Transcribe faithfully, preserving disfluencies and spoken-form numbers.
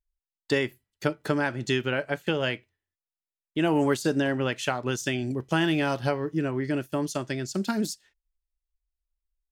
Dave, c- come at me, dude. But I, I feel like, you know, when we're sitting there and we're like shot listing, we're planning out how we're, you know, we're going to film something. And sometimes